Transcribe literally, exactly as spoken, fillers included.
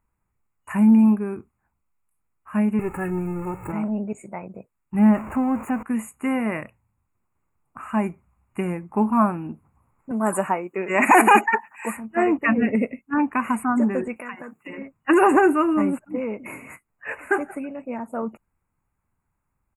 タイミング、入れるタイミングがあったら。タイミング次第で。ね、到着して、入って、ご飯。まず入る。なんかね、なんか挟んで。ちょっと時間経って。そうそうそうそう。入って、で、次の日朝起きて、